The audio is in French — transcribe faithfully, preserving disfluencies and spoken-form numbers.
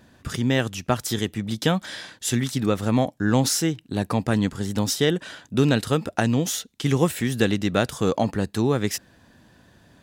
Primaire du Parti républicain, celui qui doit vraiment lancer la campagne présidentielle, Donald Trump annonce qu'il refuse d'aller débattre en plateau avec